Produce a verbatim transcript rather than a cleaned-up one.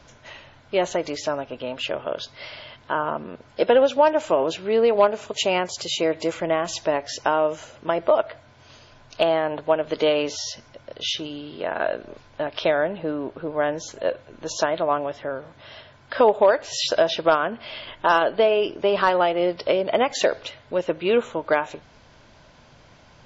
Yes, I do sound like a game show host. Um, it, but it was wonderful. It was really a wonderful chance to share different aspects of my book. And one of the days, she, uh, uh, Karen, who, who runs uh, the site along with her cohort, uh, Siobhan, uh, they, they highlighted an, an excerpt with a beautiful graphic